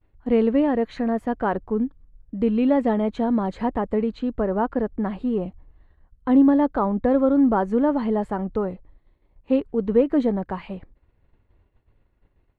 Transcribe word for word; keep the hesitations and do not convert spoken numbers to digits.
Railway आरक्षणाचा कारकून दिल्लीला जाण्याच्या माझ्या तातडीची पर्वा करत नाहीये आणि मला काउंटरवरून बाजूला व्हायला सांगतोय, हे उद्वेगजनक आहे.